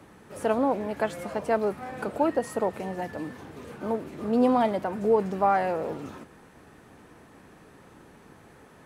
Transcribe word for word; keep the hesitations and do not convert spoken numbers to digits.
Все равно, мне кажется, хотя бы какой-то срок, я не знаю, там, ну, минимальный там год-два.